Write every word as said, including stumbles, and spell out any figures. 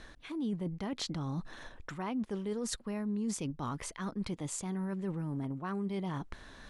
Henny the Dutch doll dragged the little square music box out into the center of the room and wound it up.